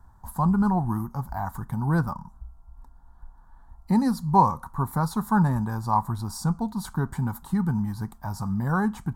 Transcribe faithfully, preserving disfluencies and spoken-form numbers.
a fundamental root of African rhythm. In his book, Professor Fernandez offers a simple description of Cuban music as a marriage between